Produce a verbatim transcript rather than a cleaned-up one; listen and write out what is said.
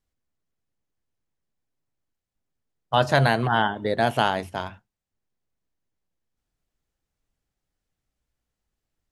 เพราะฉะนั้นมา Data Science ซะ